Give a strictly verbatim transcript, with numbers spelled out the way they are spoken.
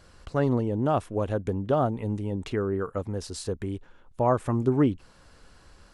Plainly enough, what had been done in the interior of Mississippi, far from the reach